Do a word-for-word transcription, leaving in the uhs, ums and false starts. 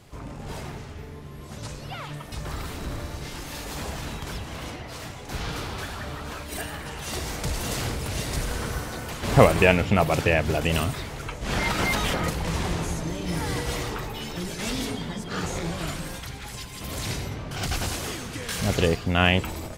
Esta partida no es una partida de platino, ¿eh? Matrix Knight.